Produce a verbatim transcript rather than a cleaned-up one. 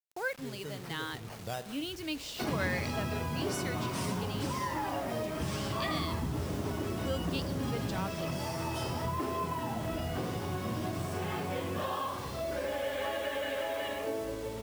importantly than that, that, you need to make sure that the research you're getting your degree in will get you the job that you want.